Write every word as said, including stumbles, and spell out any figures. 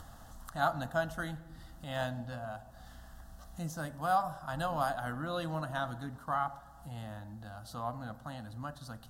out in the country, and uh, he's like, well, I know I, I really want to have a good crop, and uh, so I'm going to plant as much as I